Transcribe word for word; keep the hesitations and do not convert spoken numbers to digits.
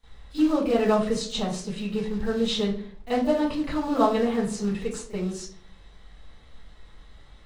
He will get it off his chest if you give him permission, and then I can come along in a hansom and fix things.